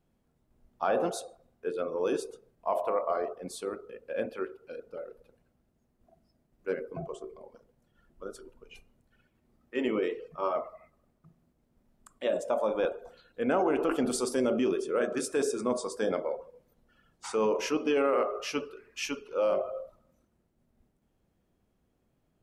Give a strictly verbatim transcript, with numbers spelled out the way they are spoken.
Items is in the list after I insert enter a directory. Maybe I couldn't post it now, but that's a good question. Anyway, uh, yeah, stuff like that. And now we're talking to sustainability, right? This test is not sustainable. So should there should should uh,